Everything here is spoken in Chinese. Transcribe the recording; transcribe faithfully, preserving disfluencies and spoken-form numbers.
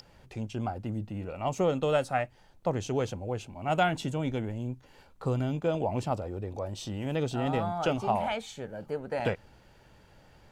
停止买 D V D 了，然后所有人都在猜到底是为什么？为什么？那当然，其中一个原因可能跟网络下载有点关系，因为那个时间点正好、哦、已经开始了，对不对？对。